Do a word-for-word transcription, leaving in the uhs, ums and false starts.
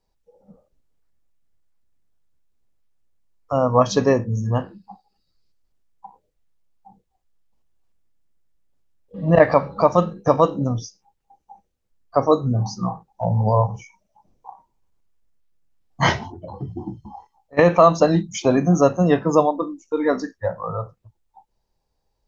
Ha, bahçede yediniz yine. Ne ya kaf- kafa kafa dinlemişsin. Kafa dinlemişsin o. Allah olmuş. E tamam sen ilk müşteriydin zaten yakın zamanda bir müşteri gelecek ya. Böyle.